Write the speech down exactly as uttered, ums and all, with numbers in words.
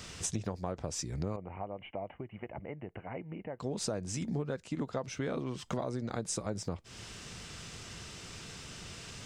Das nicht nochmal passieren. Ne? Und eine Haaland-Statue, die wird am Ende drei Meter groß sein, siebenhundert Kilogramm schwer, also das ist quasi ein eins zu eins nach